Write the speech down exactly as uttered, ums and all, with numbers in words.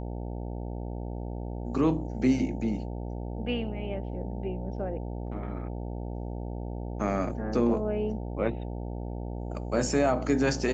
group B B B में yes yes B में sorry हाँ हाँ तो तो वही बस वैसे आपके जस्ट